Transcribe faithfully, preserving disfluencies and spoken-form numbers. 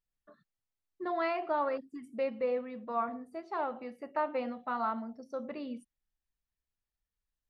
Não é igual esses bebê reborn. Você já ouviu? Você tá vendo falar muito sobre isso?